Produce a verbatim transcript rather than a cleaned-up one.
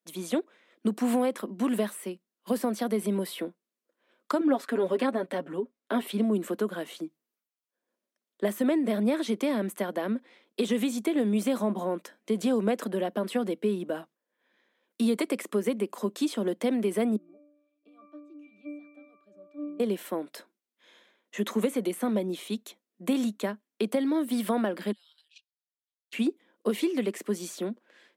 vision, nous pouvons être bouleversés, ressentir des émotions, comme lorsque l'on regarde un tableau, un film ou une photographie. La semaine dernière, j'étais à Amsterdam et je visitais le musée Rembrandt, dédié au maître de la peinture des Pays-Bas. Y étaient exposés des croquis sur le thème des animaux, et en particulier certains représentant une éléphante. Je trouvais ces dessins magnifiques, délicats et tellement vivants malgré leur âge. Puis, au fil de l'exposition,